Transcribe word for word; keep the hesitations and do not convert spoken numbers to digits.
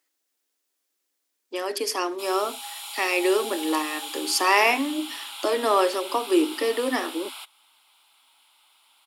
Nhớ chứ sao không nhớ. Hai đứa mình làm từ sáng tới nơi xong có việc cái đứa nào cũng